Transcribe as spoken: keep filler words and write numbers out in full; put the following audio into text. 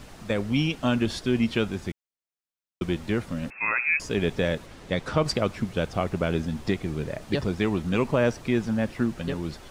that we understood each other a little bit different. Say that that that Cub Scout troop that I talked about is indicative of that, because yep. there was middle class kids in that troop, and yep. there was